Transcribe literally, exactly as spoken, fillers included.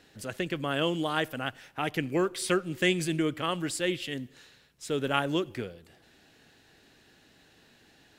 As I think of my own life and I, I can work certain things into a conversation so that I look good.